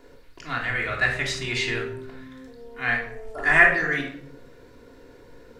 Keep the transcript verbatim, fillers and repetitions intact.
Come on, there we go. That fixed the issue. Alright, I had to read...